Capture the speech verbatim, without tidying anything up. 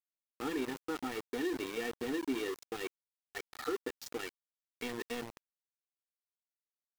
money. That's not my identity. Identity is like, like purpose. Like, and, and